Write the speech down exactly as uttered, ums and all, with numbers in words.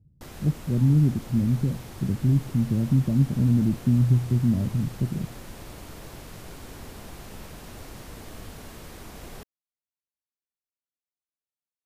Oft werden nur Medikamente oder Blutkonserven ganz ohne medizinisches Personal transportiert.